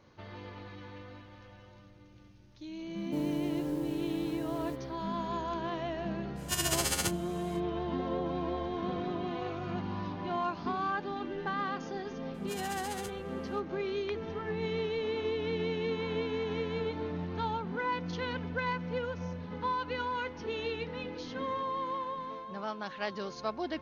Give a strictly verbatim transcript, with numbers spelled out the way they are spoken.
На волнах Радио Свобода